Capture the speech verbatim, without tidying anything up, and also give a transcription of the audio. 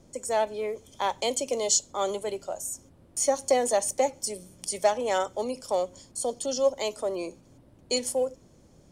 Xavier à Antigonish en Nouvelle-Écosse. Certains aspects du, du variant Omicron sont toujours inconnus. Il faut